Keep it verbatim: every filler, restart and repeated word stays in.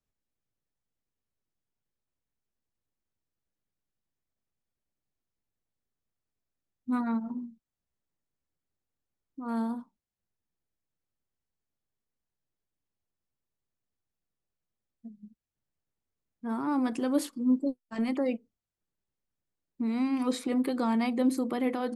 हाँ। हाँ। हाँ मतलब उस फिल्म के गाने तो एक, हम्म उस फिल्म के गाना एकदम सुपर हिट। और